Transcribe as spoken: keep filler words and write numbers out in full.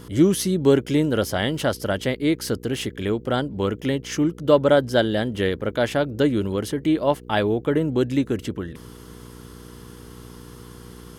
UC. बर्कलींत रसायनशास्त्राचें एक सत्र शिकले उपरांत बर्कलेंत शुल्क दोबराद जाल्ल्यान जयप्रकाशाक द युनिव्हर्सिटी ऑफ आयओवाकडेन बदली करची पडली.